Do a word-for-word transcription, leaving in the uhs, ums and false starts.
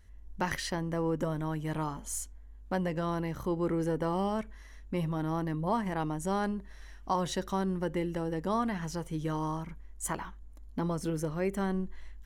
بخشنده و دانای راز. بندگان خوب و روزدار، مهمانان ماه رمضان، عاشقان و دلدادگان حضرت یار، سلام. نماز روزه هایتان